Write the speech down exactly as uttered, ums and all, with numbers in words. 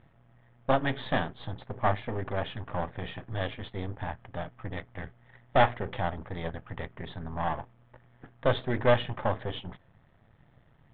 That makes sense, since the partial regression coefficient measures the impact of that predictor after accounting for the other predictors in the model. Thus, the regression coefficient